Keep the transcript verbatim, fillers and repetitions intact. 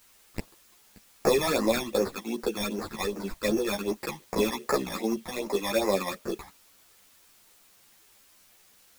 Teine majandajaste liituteadmiste valmis palju järgitud, keerukam ja huvitavam kui varem arvatud.